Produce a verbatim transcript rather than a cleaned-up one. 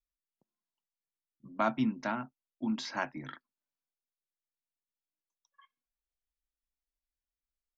Va pintar un sàtir.